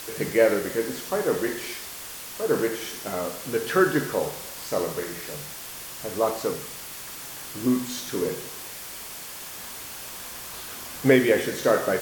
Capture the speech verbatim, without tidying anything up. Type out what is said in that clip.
together because it's quite a rich, quite a rich uh, liturgical celebration. It has lots of roots to it. Maybe I should start by